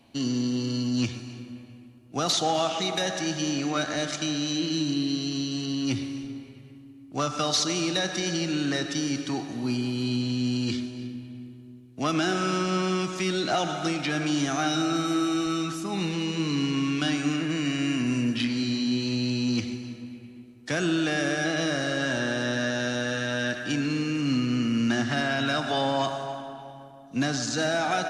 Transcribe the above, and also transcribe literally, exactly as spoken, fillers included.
وصاحبته وأخيه وفصيلته التي تؤويه ومن في الأرض جميعا ثم ينجيه كلا إنها لظى نزاعة